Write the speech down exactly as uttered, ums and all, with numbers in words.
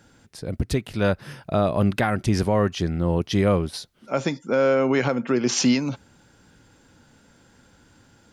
in particular uh, on guarantees of origin or G Os? I think uh, we haven't really seen